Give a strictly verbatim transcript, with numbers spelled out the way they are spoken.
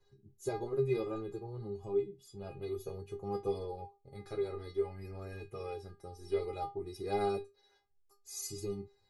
Se ha convertido realmente como en un hobby. Pues, me, me gusta mucho como todo, encargarme yo mismo de todo eso. Entonces yo hago la publicidad. Si se